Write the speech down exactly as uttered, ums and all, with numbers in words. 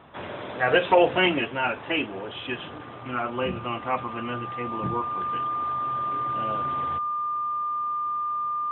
Now this whole thing is not a table. It's just, you know, I've laid it on top of another table to work with it.